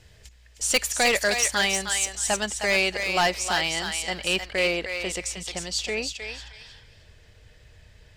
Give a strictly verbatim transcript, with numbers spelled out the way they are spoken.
Sixth grade Earth Science, seventh grade Life Science, and eighth grade Physics and Chemistry.